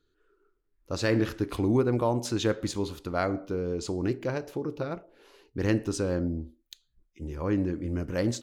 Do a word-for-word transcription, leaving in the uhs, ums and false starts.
Das ist eigentlich der Clou an dem Ganzen. Das ist etwas, was es auf der Welt äh, so nicht gegeben hat vorher. Wir haben das ähm, in, ja, in, in einem Brainstorm